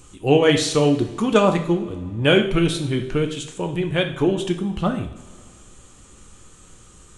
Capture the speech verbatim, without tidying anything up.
He always sold a good article, and no person who purchased from him had cause to complain.